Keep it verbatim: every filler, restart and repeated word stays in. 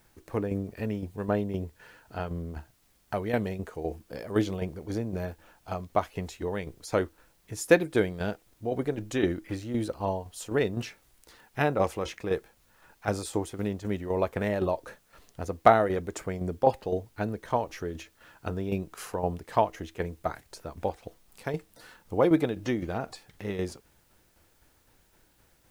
pulling any remaining um, O E M ink or original ink that was in there um, back into your ink. So instead of doing that, what we're going to do is use our syringe and our flush clip as a sort of an intermediary, or like an airlock, as a barrier between the bottle and the cartridge and the ink from the cartridge getting back to that bottle. Okay, the way we're going to do that is